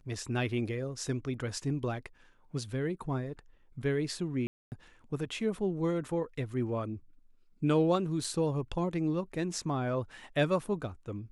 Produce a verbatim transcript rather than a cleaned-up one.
Miss Nightingale, simply dressed in black, was very quiet, very serene, with a cheerful word for everyone. No one who saw her parting look and smile ever forgot them.